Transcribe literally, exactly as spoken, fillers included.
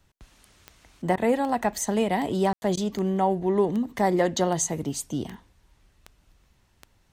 Darrere la capçalera hi ha afegit un nou volum que allotja la sagristia.